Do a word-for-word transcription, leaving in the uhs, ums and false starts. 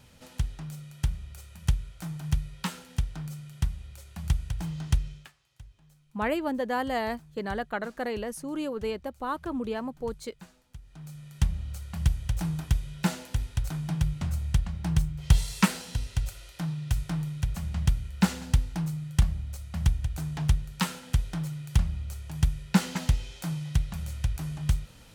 மழை வந்ததால என்னால கடற்கரையில சூரிய உதயத்தை பார்க்க முடியாம போச்சு.